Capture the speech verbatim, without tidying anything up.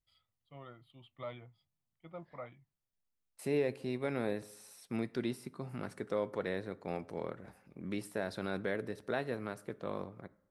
sobre sus playas. ¿Qué tal por ahí? Sí, aquí, bueno, es muy turístico, más que todo por eso, como por vistas, zonas verdes, playas, más que todo.